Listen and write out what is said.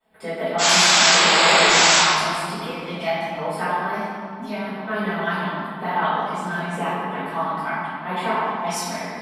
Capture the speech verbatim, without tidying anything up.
Did they also process to get to get the bills out of the way? Yeah, I know, I know. That Outlook is not exactly my calling card. I tried, I swear.